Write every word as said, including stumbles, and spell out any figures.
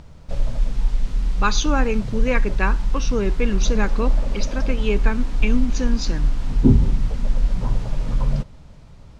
Basoaren kudeaketa oso epe luzerako estrategietan ehuntzen zen.